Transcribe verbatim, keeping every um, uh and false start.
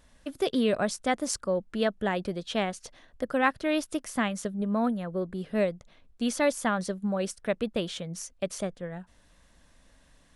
If the ear or stethoscope be applied to the chest, the characteristic signs of pneumonia will be heard. These are sounds of moist crepitations, et cetera.